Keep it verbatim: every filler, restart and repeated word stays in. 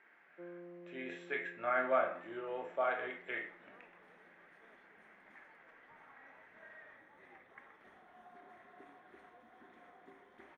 T six nine one zero five eight eight.